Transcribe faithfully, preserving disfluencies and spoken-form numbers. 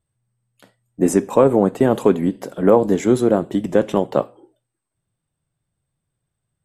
Des épreuves ont été introduites lors des Jeux olympiques d'Atlanta.